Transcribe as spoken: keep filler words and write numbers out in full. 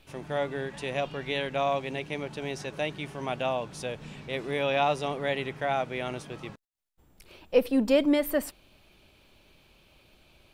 From Kroger to help her get her dog, and they came up to me and said, thank you for my dog. So it really, I was ready to cry, to be honest with you. If you did miss this